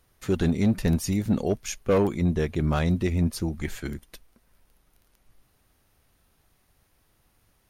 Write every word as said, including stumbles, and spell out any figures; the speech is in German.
für den intensiven Obstbau in der Gemeinde hinzugefügt.